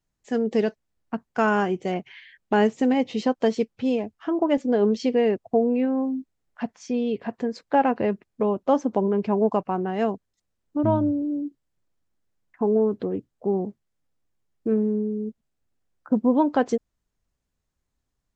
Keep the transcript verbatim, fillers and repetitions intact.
말씀드렸, 아까 이제 말씀해 주셨다시피 한국에서는 음식을 공유, 같이 같은 숟가락으로 떠서 먹는 경우가 많아요. 음, 그런 경우도 있고, 음, 그 부분까지